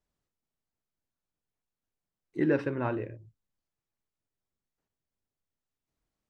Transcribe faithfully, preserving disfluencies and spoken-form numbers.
ايه الافلام العاليه يعني؟